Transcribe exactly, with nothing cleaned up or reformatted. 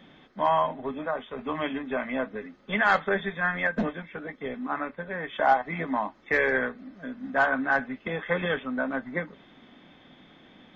ما حدود هشتاد و دو میلیون جمعیت داریم. این افزایش جمعیت موجب شده که مناطق شهری ما که در نزدیکی خیلیشون در نزدیکی